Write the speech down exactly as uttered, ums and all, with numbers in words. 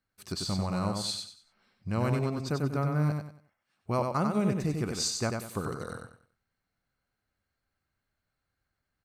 to someone else? Know anyone that's ever done that? Well, I'm going to take it a step further.